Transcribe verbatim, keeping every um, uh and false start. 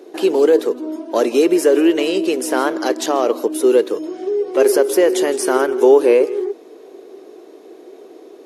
की मूरत हो। और ये भी जरूरी नहीं कि इंसान अच्छा और खूबसूरत हो, पर सबसे अच्छा इंसान वो है